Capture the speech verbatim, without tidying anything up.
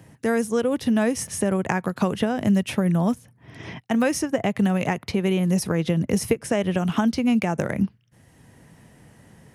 There is little to no settled agriculture in the true north, and most of the economic activity in this region is fixated on hunting and gathering.